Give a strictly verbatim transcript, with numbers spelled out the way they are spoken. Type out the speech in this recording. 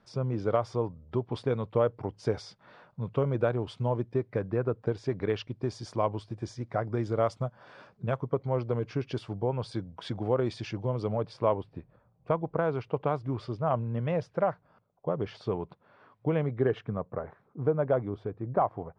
съм израсъл до последно. Той е процес. Но той ми даде основите, къде да търся грешките си, слабостите си, как да израсна. Някой път може да ме чуеш, че свободно си, си говоря и си шегувам за моите слабости. Това го правя, защото аз ги осъзнавам. Не ме е страх. Кой беше събота? Големи грешки направих. Веднага ги усетих. Гафове.